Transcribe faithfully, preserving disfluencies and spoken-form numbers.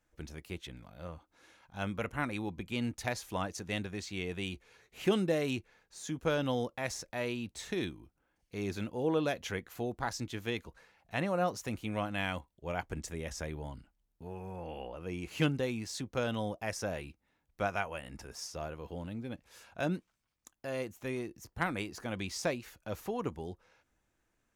into the kitchen. Like, oh. Um, but apparently will begin test flights at the end of this year. The Hyundai Supernal S A two is an all-electric four-passenger vehicle. Anyone else thinking right now, what happened to the S A one? Oh, the Hyundai Supernal S A. But that went into the side of a Horning, didn't it? Um, uh, it's the, it's, apparently it's going to be safe, affordable,